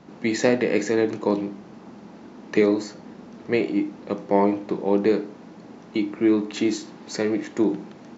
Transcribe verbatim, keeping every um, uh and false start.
besides the excellent cocktails make IT A point to order its grilled cheese sandwich too